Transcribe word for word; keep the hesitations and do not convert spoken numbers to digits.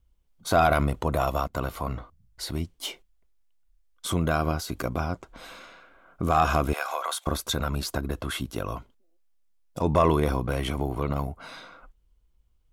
Sára mi podává telefon. Sviť. Sundává si kabát, váhavě ho rozprostře na místa, kde tuší tělo. Obaluje ho béžovou vlnou.